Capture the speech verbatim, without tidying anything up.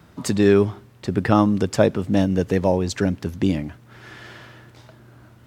to do to become the type of men that they've always dreamt of being.